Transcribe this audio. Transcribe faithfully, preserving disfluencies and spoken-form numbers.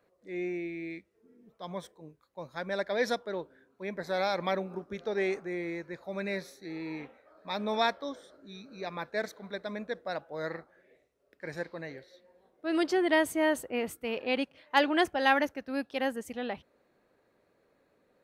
Eh, estamos con, con Jaime a la cabeza, pero voy a empezar a armar un grupito de, de, de jóvenes eh, más novatos y, y amateurs completamente para poder crecer con ellos. Pues muchas gracias, este, Eric. ¿Algunas palabras que tú quieras decirle a la gente?